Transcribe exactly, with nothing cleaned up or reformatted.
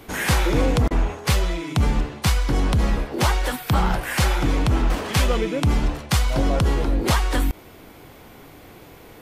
What the fuck?